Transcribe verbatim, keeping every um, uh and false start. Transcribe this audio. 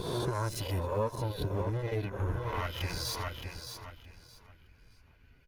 Welcome to the